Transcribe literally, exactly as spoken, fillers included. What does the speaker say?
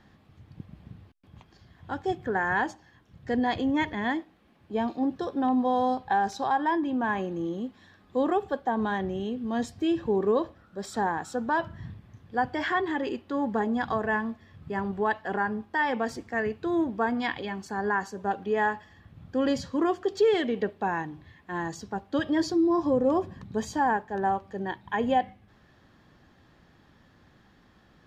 Okey kelas, kena ingat eh, yang untuk nombor uh, soalan lima ini, huruf pertama ni mesti huruf besar. Sebab latihan hari itu banyak orang yang buat rantai basikal itu banyak yang salah sebab dia tulis huruf kecil di depan. Ha, sepatutnya semua huruf besar kalau kena ayat